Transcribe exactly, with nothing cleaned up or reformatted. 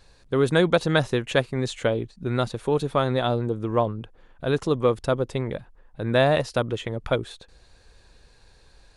There was no better method of checking this trade than that of fortifying the island of the Ronde, a little above Tabatinga, and there establishing a post.